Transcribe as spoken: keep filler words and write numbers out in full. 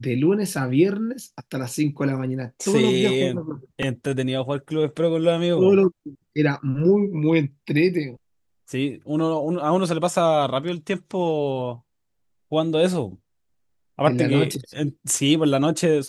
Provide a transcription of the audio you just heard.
de lunes a viernes hasta las cinco de la mañana. Todos los días Sí, jugando Play. entretenido jugar Clubes Pro con los amigos. Todos los días. Era muy, muy entretenido. Sí, uno, uno- a uno se le pasa rápido el tiempo jugando eso. En Aparte la que, noche. en- sí, por la noche